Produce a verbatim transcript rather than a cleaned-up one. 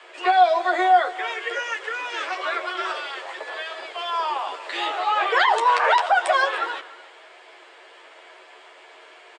Go, over here! Go, John, John! Go! Go!